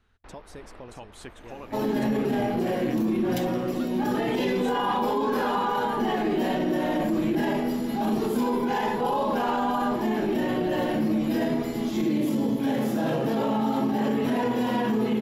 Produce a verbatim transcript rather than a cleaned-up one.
Top six quality. Top six quality. Yeah.